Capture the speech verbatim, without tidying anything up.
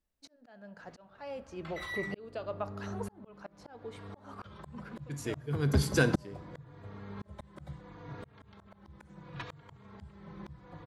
해준다는 가정 하에지 뭐 그 배우자가 막 항상 뭘 같이 하고 싶어 하고 그치. 그러면 또 쉽지 않지.